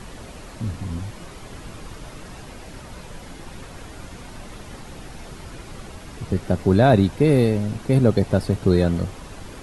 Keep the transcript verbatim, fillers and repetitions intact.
Mm-hmm. Espectacular. ¿Y qué, qué es lo que estás estudiando?